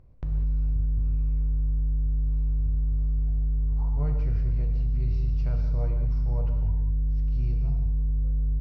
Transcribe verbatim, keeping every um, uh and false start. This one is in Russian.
Хочешь, я тебе сейчас свою фотку скину?